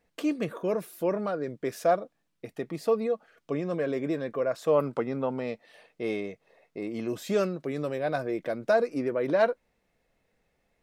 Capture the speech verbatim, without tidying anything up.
¿Qué mejor forma de empezar este episodio poniéndome alegría en el corazón, poniéndome eh, eh, ilusión, poniéndome ganas de cantar y de bailar?